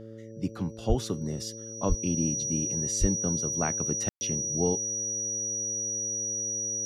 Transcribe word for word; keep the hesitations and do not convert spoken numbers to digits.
the compulsiveness of A D H D and the symptoms of lack of attention will